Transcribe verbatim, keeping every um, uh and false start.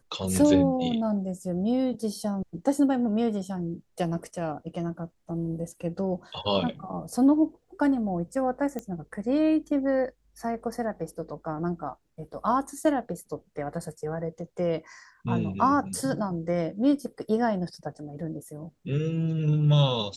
完全そうに。なんですよ。ミュージシャン、私の場合もミュージシャンじゃなくちゃいけなかったんですけど、はい。なんかその他にも一応私たちなんかクリエイティブサイコセラピストとか、なんか、えっと、アーツセラピストって私たち言われてて、うんうあの、アーツんなんでミュージック以外の人たちもいるんですよ。うんうん。うーん、まあ、